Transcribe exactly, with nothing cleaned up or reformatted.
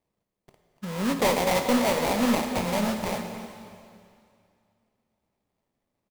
หืมเกิดอะไรขึ้นอีกแล้วให้หมอฟังได้ไหมคะ